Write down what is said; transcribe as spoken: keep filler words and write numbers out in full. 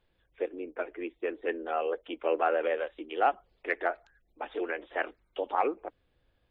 Fermín per Christensen, l'equip el va d'haver d'assimilar. Crec que va ser un encert total.